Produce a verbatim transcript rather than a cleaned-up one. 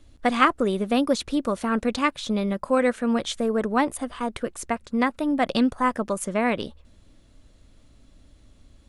But happily the vanquished people found protection in a quarter from which they would once have had to expect nothing but implacable severity.